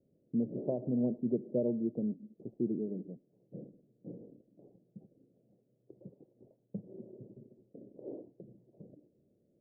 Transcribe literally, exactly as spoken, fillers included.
Mister Kaufman, once you get settled, you can proceed at your leisure.